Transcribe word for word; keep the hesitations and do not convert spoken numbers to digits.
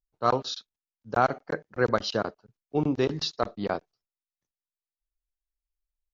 portals d'arc rebaixat, un d'ells tapiat.